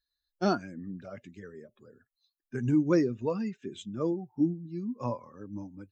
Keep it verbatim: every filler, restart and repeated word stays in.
I'm Doctor Gary Epler. The new way of life is know who you are moment